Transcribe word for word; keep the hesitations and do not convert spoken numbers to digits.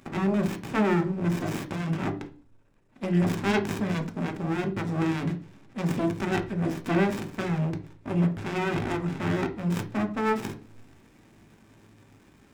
almost filled with a stand-up, and his heart sank like a lump of lead as he thought of his dearest friend and the power of heart and purpose.